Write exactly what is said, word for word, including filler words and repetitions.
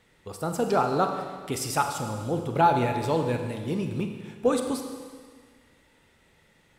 Lo stanza gialla, che si sa sono molto bravi a risolverne gli enigmi, puoi spostare